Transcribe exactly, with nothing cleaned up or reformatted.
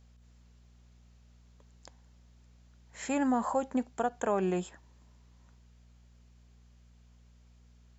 фильм охотник про троллей